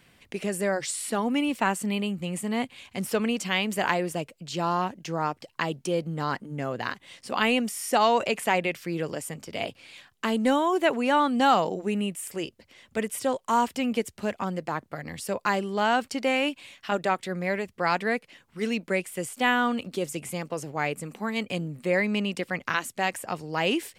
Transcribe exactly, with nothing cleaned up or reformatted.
because there are so many fascinating things in it and so many times that I was like jaw dropped. I did not know that. So I am so excited for you to listen today. I know that we all know we need sleep, but it still often gets put on the back burner. So I love today how Doctor Meredith Broderick really breaks this down, gives examples of why it's important in very many different aspects of life.